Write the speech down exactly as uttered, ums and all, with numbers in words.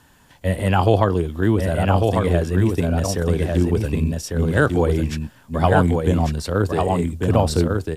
And, and I wholeheartedly agree with that. And I don't think it has anything necessarily to do with a numerical age or how long you've been on this earth. How long you've been on this earth.